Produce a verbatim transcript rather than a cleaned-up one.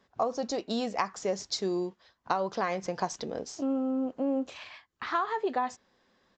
also to ease access to our clients and customers. Mm-hmm. How have you guys